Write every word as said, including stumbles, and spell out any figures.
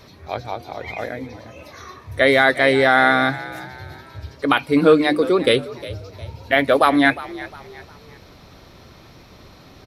Thổi thổi thổi thổi ấy. Cây cây cái bạch thiên hương nha cô chú anh chị. Đang trổ bông nha.